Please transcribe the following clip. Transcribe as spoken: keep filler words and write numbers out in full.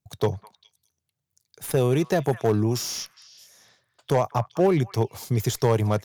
οκτώ. Θεωρείται από πολλούς το απόλυτο μυθιστόρημα